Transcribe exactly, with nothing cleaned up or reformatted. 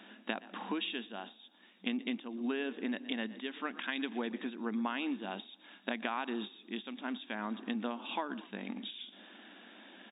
that pushes us in, in to live in a, in a different kind of way, because it reminds us that God is, is sometimes found in the hard things.